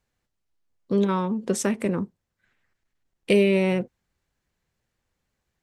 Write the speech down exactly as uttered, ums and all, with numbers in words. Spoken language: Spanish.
No, tú sabes que no. Eh,